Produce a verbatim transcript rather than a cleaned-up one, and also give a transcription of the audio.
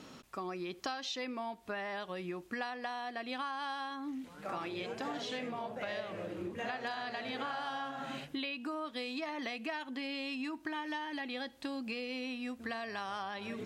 Quand il est chez mon père, youpla la la lira. Quand il est chez mon père, youpla la la lira. Les gorilles les garder, youpla la la lira togué, youpla la, youpla.